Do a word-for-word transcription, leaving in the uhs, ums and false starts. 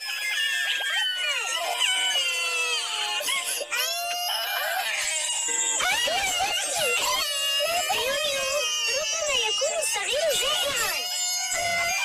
يويو ربما يكون الصغير جائعا.